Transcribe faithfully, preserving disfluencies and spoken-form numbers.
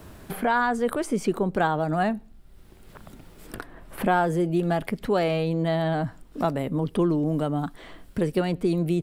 Frase, questi si compravano, eh? Frase di Mark Twain, eh, vabbè, molto lunga, ma praticamente invita